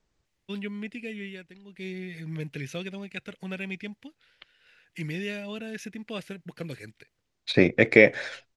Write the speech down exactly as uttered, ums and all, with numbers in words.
Dungeon mítica yo ya tengo que mentalizado que tengo que gastar una hora de mi tiempo y media hora de ese tiempo va a ser buscando gente. Sí, es que